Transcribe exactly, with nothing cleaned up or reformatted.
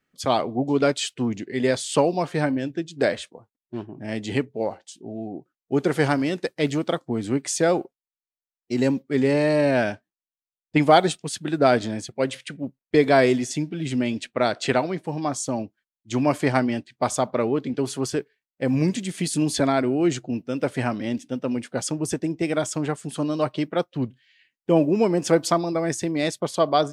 sei lá, o Google Data Studio, ele é só uma ferramenta de dashboard, uhum. né, de reportes. O, outra ferramenta é de outra coisa. O Excel, ele é, ele é... tem várias possibilidades, né? Você pode, tipo, pegar ele simplesmente para tirar uma informação de uma ferramenta e passar para outra. Então, se você... É muito difícil num cenário hoje, com tanta ferramenta e tanta modificação, você ter integração já funcionando ok para tudo. Então, em algum momento, você vai precisar mandar um S M S para sua base